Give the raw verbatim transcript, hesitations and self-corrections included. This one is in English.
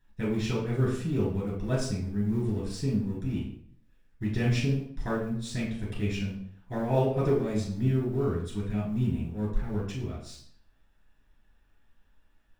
that we shall ever feel what a blessing the removal of sin will be. Redemption, pardon, sanctification are all otherwise mere words without meaning or power to us.